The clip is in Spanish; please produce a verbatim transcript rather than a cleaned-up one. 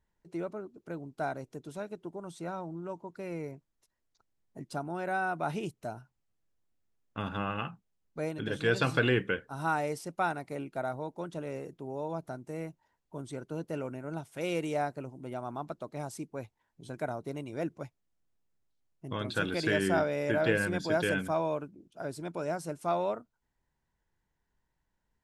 Te iba a pre- preguntar, este, tú sabes que tú conocías a un loco que el chamo era bajista. Ajá. Bueno, El de entonces aquí yo de San necesito, Felipe. ajá, ese pana que el carajo, concha, le tuvo bastantes conciertos de telonero en la feria, que los me llamaban para toques así, pues. Entonces el carajo tiene nivel, pues. Entonces Cónchale, quería sí, saber, sí a ver si tiene, me sí puede hacer el tiene. favor, a ver si me podías hacer el favor